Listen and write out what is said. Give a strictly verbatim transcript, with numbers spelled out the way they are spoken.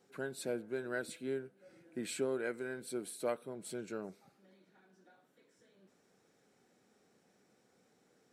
Prince has been rescued. He showed evidence of Stockholm Syndrome.